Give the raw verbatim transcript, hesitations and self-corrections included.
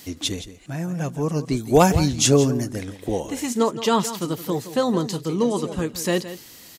ma è un lavoro di guarigione del cuore. This is not just for the fulfillment of the law, the Pope said.